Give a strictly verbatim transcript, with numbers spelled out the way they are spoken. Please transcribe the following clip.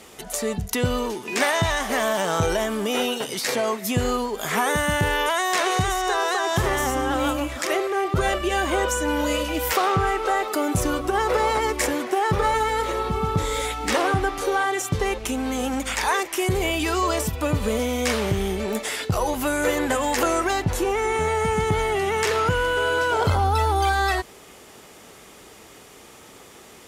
To do now, let me show you how. Start by kissing me, then I grab your hips and we fall right back onto the bed, to the bed. Now the plot is thickening, I can hear you whispering over and over again.